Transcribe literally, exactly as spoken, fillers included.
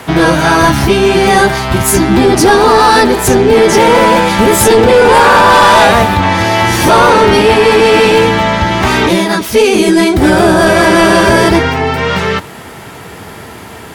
Know how I feel. It's a new dawn, it's a new day, it's a new life for me, and I'm feeling good.